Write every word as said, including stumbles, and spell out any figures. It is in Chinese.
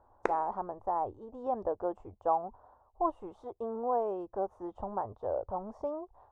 那他们在 E D M 的歌曲中，或许是因为歌词充满着童心，